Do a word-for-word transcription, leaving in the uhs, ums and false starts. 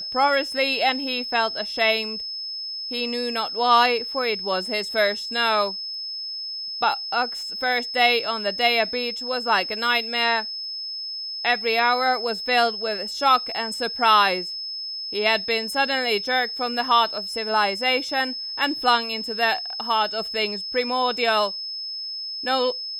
Previously, and he felt ashamed. He knew not why, for it was his first snow. Buck's first day on the Daya beach was like a nightmare. Every hour was filled with shock and surprise. He had been suddenly jerked from the heart of civilization and flung into the heart of things primordial. No